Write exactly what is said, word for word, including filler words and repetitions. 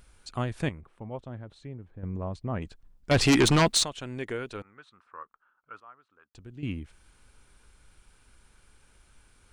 I think, from what I have seen of him last night, that he is not such a niggard and misanthrope as I was led to believe.